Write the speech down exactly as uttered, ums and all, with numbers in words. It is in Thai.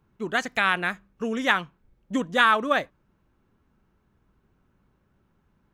หยุดราชการนะรู้หรือยังหยุดยาวด้วย